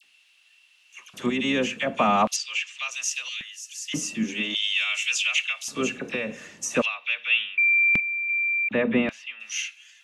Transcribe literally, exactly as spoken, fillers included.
Tu irias, epá, há pessoas que fazem, sei lá, exercícios e às vezes acho que há pessoas que até, sei lá, bebem, bebem assim uns,